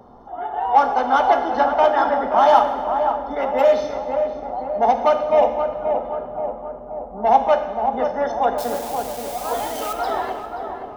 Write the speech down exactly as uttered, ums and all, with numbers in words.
और कर्नाटक की जनता ने हमें दिखाया कि ये देश मोहब्बत को मोहब्बत इस देश को अच्छी